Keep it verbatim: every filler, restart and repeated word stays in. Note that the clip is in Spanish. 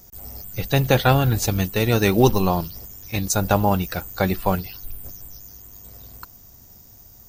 Está enterrado en el cementerio de Woodlawn en Santa Mónica, California.